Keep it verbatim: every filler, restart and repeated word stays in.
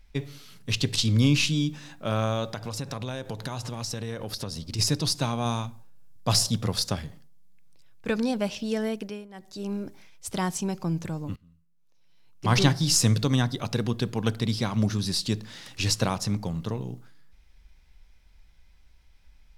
ještě přímější, tak vlastně tato podcastová série o vztazích. Kdy se to stává pastí pro vztahy? Pro mě ve chvíli, kdy nad tím ztrácíme kontrolu. Hmm. Kdy... Máš nějaký symptomy, nějaký atributy, podle kterých já můžu zjistit, že ztrácím kontrolu?